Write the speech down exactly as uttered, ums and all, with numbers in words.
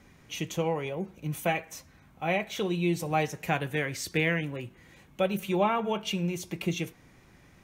tutorial. In fact, I actually use a laser cutter very sparingly. But if you are watching this because you've